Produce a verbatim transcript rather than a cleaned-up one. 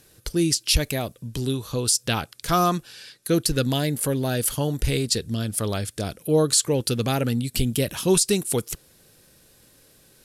please check out bluehost dot com. Go to the Mind for Life homepage at mind for life dot org. Scroll to the bottom and you can get hosting for th-